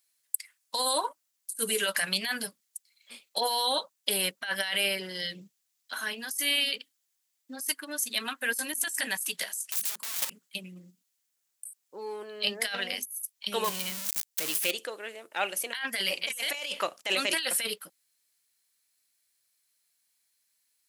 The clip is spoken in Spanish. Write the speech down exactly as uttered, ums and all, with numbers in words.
o subirlo caminando, o eh, pagar el, ay, no sé, no sé cómo se llaman, pero son estas canastitas que están como en, un, en cables. Como eh, periférico, creo que se llama. Algo así, ¿no? Ándale. Teleférico, teleférico. Un teleférico.